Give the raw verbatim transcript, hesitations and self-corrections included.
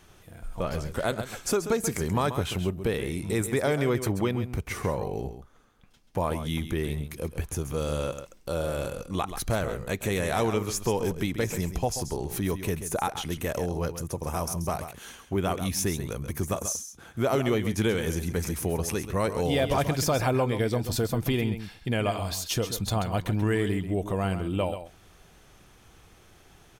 Yeah, that is incredible. So, so basically, my question would be, is the only way to win Patrol by you being a bit of a uh, lax parent, aka I would have just thought it'd be basically impossible for your kids to actually get all the way up to the top of the house and back without you seeing them, because that's the only way for you to do it is if you basically fall asleep, right? Or yeah, but I can decide how long it goes on for. So if I'm feeling, you know, like oh, it's took some time, I can really walk around a lot